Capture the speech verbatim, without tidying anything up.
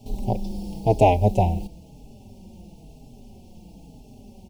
เข้าใจเข้าใจ